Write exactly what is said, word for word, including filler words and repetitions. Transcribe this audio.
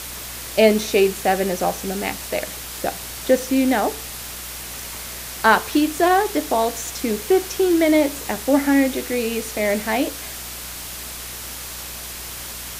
And shade seven is also the max there. So just so you know. Uh, pizza defaults to fifteen minutes at four hundred degrees Fahrenheit.